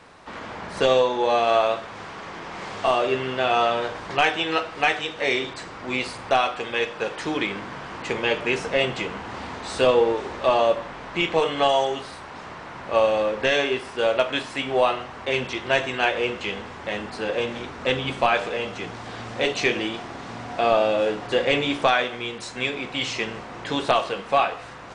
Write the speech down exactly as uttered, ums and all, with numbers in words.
So uh, uh, in uh, nineteen ninety-eight, we start to make the tooling to make this engine. So uh, people knows uh, there is a W C one engine, ninety-nine engine, and uh, N E five engine. Actually, uh, the N E five means new edition two thousand five.